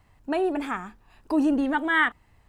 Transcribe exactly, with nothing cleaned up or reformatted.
ไม่มีปัญหากูยินดีมากๆ